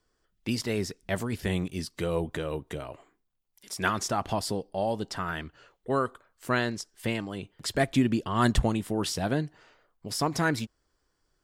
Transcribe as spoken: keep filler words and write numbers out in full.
These days, everything is go, go, go. It's nonstop hustle all the time. Work, friends, family, expect you to be on twenty-four seven. Well, sometimes you